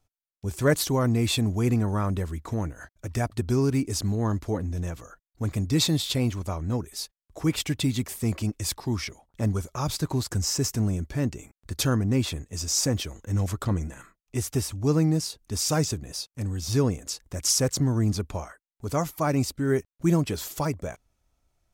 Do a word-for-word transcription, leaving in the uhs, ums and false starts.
With threats to our nation waiting around every corner, adaptability is more important than ever. When conditions change without notice, quick strategic thinking is crucial. And with obstacles consistently impending, determination is essential in overcoming them. It's this willingness, decisiveness, and resilience that sets Marines apart. With our fighting spirit, we don't just fight back.